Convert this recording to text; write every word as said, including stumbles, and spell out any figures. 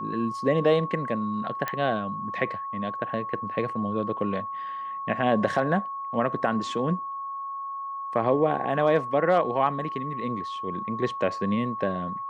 السوداني ده يمكن كان اكتر حاجه مضحكه، يعني اكتر حاجه كانت مضحكه في الموضوع ده كله يعني. يعني احنا دخلنا وانا كنت عند الشؤون، فهو انا واقف بره وهو عمال يكلمني بالانجلش، والانجلش بتاع السودانيين انت